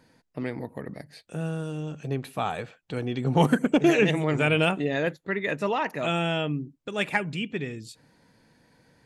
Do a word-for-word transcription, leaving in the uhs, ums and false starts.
How many more quarterbacks? Uh, I named five. Do I need to go more? Yeah, is that enough? Yeah, that's pretty good. It's a lot, though. Um, but like how deep it is.